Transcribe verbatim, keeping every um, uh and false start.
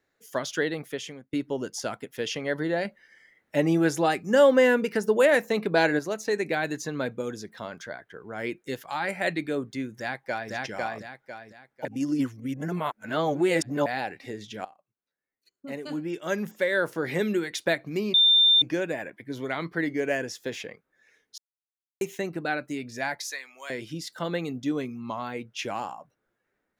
frustrating fishing with people that suck at fishing every day. And he was like, no, man, because the way I think about it is, let's say the guy that's in my boat is a contractor, right? If I had to go do that guy's that job, guy, that guy, that guy, I'd be leaving him on. No, we're no bad at his job. And it would be unfair for him to expect me to be good at it, because what I'm pretty good at is fishing. So I think about it the exact same way. He's coming and doing my job.